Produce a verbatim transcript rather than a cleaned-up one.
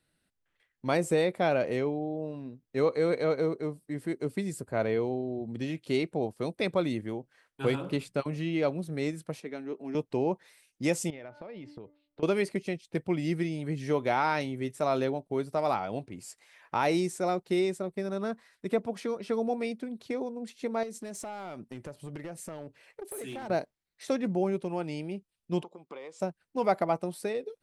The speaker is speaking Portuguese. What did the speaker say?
Mas é, cara, eu eu, eu, eu, eu, eu, eu fi- eu fiz isso, cara. Eu me dediquei, pô, foi um tempo ali, viu? Foi Aham. questão de alguns meses pra chegar onde eu onde eu tô. E assim, era só isso. Toda vez que eu tinha tempo livre, em vez de jogar, em vez de, sei lá, ler alguma coisa, eu tava lá, One Piece. Aí, sei lá o quê, sei lá o quê, nananã. Daqui a pouco chegou, chegou um momento em que eu não me sentia mais nessa, entre aspas, obrigação. Eu falei, Sim. cara, estou de boa, eu tô no anime, não tô com pressa, não vai acabar tão cedo.